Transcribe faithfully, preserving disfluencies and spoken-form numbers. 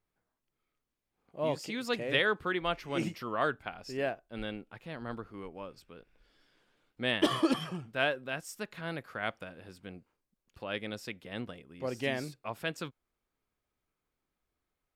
Oh, he was, he was like okay. there pretty much when Gerard passed. Yeah. And then I can't remember who it was, but man, that that's the kind of crap that has been plaguing us again lately. But again, offensive